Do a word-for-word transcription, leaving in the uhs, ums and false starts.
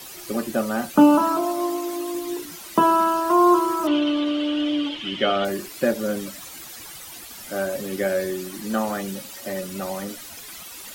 Coba kita na you go seven uh, and you go nine and nine